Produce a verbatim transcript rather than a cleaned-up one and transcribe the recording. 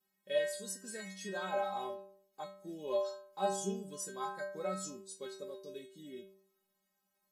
É, se você quiser tirar a, a cor azul, você marca a cor azul. Você pode estar notando aí que